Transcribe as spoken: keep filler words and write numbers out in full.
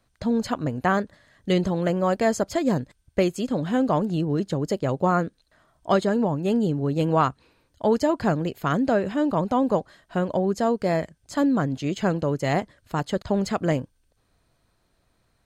通緝名單，聯同另外嘅十七人被指同香港議會組織有關。外長黃英賢回應話，澳洲強烈反對香港當局向澳洲嘅親民主倡導者發出通緝令。